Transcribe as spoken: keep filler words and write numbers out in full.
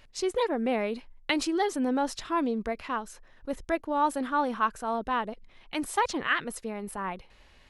She's never married, and she lives in the most charming brick house, with brick walls and hollyhocks all about it, and such an atmosphere inside.